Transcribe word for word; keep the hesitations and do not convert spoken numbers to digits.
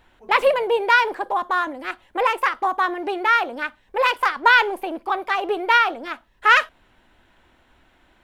และที่มันบินได้มันคือตัวปลอมหรือไงแมลงสาบตัวปลอมมันบินได้หรือไงแมลงสาบบ้านมึงสิงกลไกบินได้หรือไงฮะ